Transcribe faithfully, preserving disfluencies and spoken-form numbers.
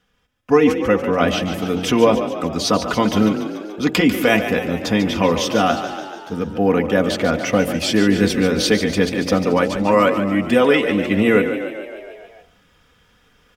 Brief preparation for the tour of the subcontinent was a key factor in the team's horror start to the Border Gavaskar Trophy Series. As we know, the second test gets underway tomorrow in New Delhi, and you can hear it